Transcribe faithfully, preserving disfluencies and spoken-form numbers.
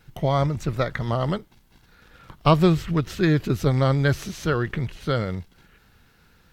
requirements of that commandment. Others would see it as an unnecessary concern.